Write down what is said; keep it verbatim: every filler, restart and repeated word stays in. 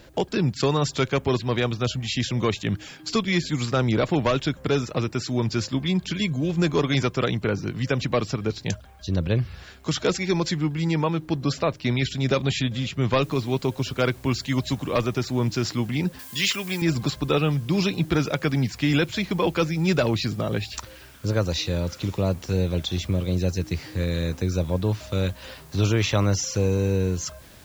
O tym, co nas czeka, porozmawiamy z naszym dzisiejszym gościem. W studiu jest już z nami Rafał Walczyk, prezes A Z S U M C S Lublin, czyli głównego organizatora imprezy. Witam Cię bardzo serdecznie. Dzień dobry. Koszykarskich emocji w Lublinie mamy pod dostatkiem. Jeszcze niedawno śledziliśmy walkę o złoto koszykarek polskiego cukru A Z S U M C S Lublin. Dziś Lublin jest gospodarzem dużej imprezy akademickiej. Lepszej chyba okazji nie dało się znaleźć. Zgadza się. Od kilku lat walczyliśmy o organizację tych, tych zawodów. Złożyły się one z, z